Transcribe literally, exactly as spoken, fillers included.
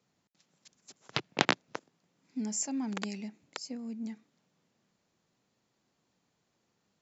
на самом деле сегодня